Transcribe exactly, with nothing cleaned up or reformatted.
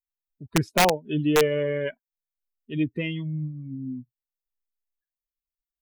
o cristal, ele é, ele tem um,